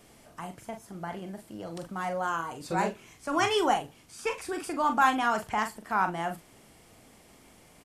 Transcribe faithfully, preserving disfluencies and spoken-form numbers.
I upset somebody in the field with my lies, so right? So anyway, six weeks have gone by now as Pastor Carmev.